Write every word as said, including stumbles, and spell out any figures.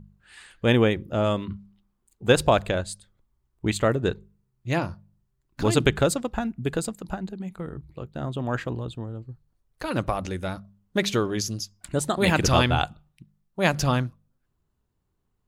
Well, anyway, um, this podcast, we started it. Yeah. Kind was it because of a pan- because of the pandemic or lockdowns or martial laws or whatever? Kind of badly that. Mixture of reasons. Let's not we make had it time. About that. We had time.